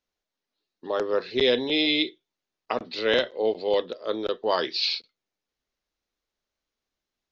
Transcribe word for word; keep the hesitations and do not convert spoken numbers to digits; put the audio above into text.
Mae fy rhieni adre o fod yn y gwaith.